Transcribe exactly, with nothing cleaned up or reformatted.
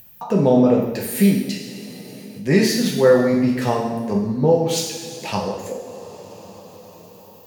the moment of defeat, this is where we become the most powerful.